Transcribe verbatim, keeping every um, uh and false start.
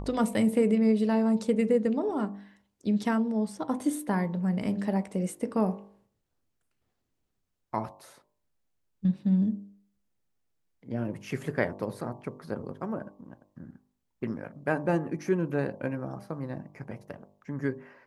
Tuttum aslında en sevdiğim evcil hayvan kedi dedim ama imkanım olsa at isterdim. Hani en karakteristik o. At. Hı hı. Yani bir çiftlik hayatı olsa at çok güzel olur ama hmm, bilmiyorum. Ben ben üçünü de önüme alsam yine köpek derim. Çünkü